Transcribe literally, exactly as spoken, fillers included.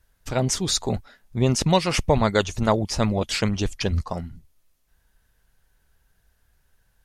francusku, więc możesz pomagać w nauce młodszym dziewczynkom.